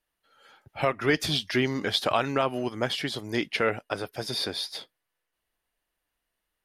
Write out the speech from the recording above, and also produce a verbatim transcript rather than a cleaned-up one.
Her greatest dream is to unravel the mysteries of nature as a physicist.